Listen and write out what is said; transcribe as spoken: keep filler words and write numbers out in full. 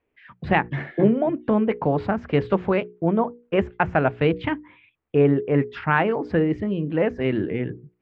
O sea, un montón de cosas que esto fue, uno es hasta la fecha, el, el trial, se dice en inglés, el, el